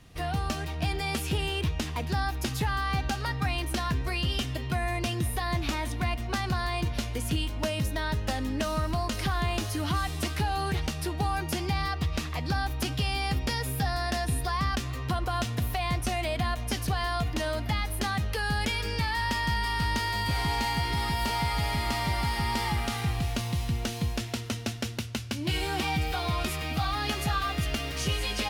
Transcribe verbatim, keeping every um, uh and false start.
In this heat, I'd love to try, but my brain's not free. The burning sun has wrecked my mind. This heat wave's not the normal kind. Too hot to code, too warm to nap. I'd love to give the sun a slap. Pump up the fan, turn it up to twelve. No, that's not good enough. New headphones, volume topped, cheesy j